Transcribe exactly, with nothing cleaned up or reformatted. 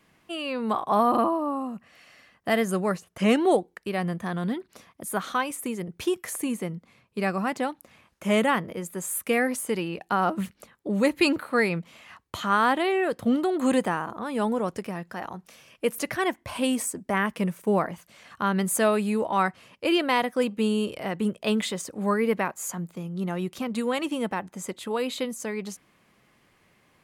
Oh, that is the worst. 대목이라는 단어는 it's the high season, peak season이라고 하죠. 대란 is the scarcity of whipping cream. 발을 동동 구르다. 어, 영어로 어떻게 할까요? It's to kind of pace back and forth. Um, and so you are idiomatically be, uh, being anxious, worried about something. You know, you can't do anything about the situation, so you're just